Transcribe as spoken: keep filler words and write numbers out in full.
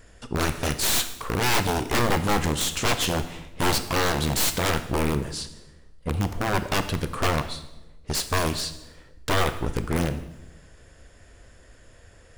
like that scraggy individual stretching his arms in stark weariness, and he poured up to the cross, his face dark with a grin.